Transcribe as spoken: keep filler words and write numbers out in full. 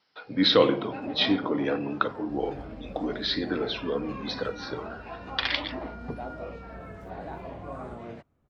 Di solito i circoli hanno un capoluogo in cui risiede la sua amministrazione.